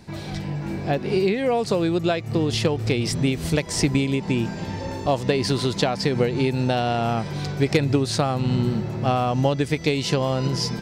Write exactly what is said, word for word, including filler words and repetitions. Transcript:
And here also we would like to showcase the flexibility of the Isuzu chassis, wherein uh, we can do some uh, modifications.